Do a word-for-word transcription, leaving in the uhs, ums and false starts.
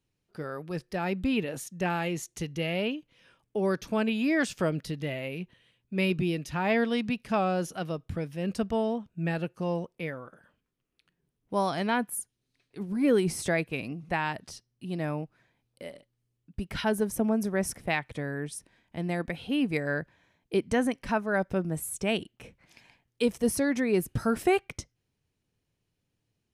with diabetes dies today or twenty years from today may be entirely because of a preventable medical error. Well, and that's really striking that, you know, because of someone's risk factors and their behavior, it doesn't cover up a mistake. If the surgery is perfect,